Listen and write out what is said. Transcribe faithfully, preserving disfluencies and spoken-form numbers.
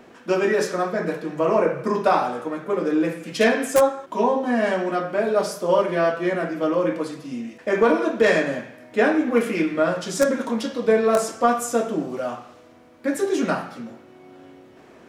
dove riescono a venderti un valore brutale come quello dell'efficienza come una bella storia piena di valori positivi. E guardate bene che anche in quei film c'è sempre il concetto della spazzatura. Pensateci un attimo.